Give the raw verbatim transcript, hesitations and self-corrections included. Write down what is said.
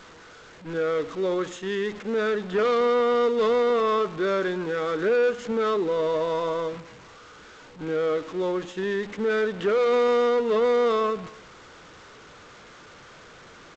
Neklosik mergela bernelės mela, neklausyk mergela.